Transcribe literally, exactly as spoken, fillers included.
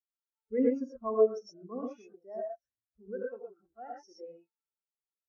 Brings his poems emotional depth, political complexity,